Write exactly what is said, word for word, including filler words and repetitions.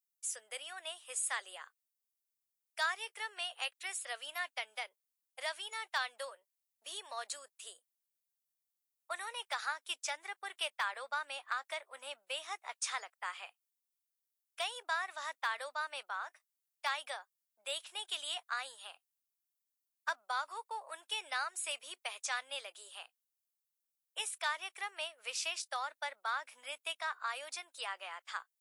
सुंदरियों ने हिस्सा लिया। कार्यक्रम में एक्ट्रेस रवीना टंडन, रवीना टांडोन भी मौजूद थी। उन्होंने कहा कि चंद्रपुर के ताडोबा में आकर उन्हें बेहद अच्छा लगता है। कई बार वह ताडोबा में बाघ, टाइगर देखने के लिए आई हैं। अब बाघों को उनके नाम से भी पहचानने लगी हैं। इस कार्यक्रम में विशेष तौर पर बाघ नृत्य का आयोजन किया गया था।